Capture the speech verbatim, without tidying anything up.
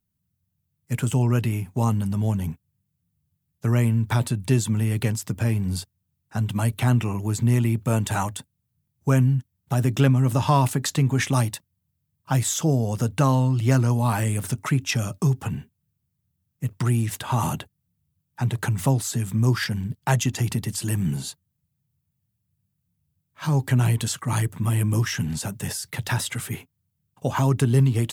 It was already one in the morning. The rain pattered dismally against the panes, and my candle was nearly burnt out, when, by the glimmer of the half-extinguished light, I saw the dull yellow eye of the creature open. It breathed hard, and a convulsive motion agitated its limbs. How can I describe my emotions at this catastrophe, or how delineate